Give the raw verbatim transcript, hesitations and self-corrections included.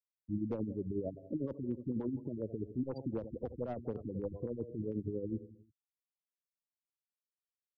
Widziałem, że była no to symboliczna dla tej mocy, jako operator tego projektu węglowy.